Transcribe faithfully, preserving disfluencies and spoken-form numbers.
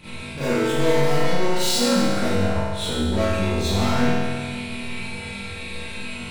There's no sun right now, so what goes on?